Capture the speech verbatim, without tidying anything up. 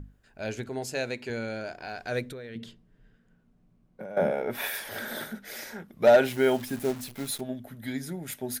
Euh, je vais commencer avec, euh, avec toi, Eric. Euh, Bah, je vais empiéter un petit peu sur mon coup de grisou. Je pense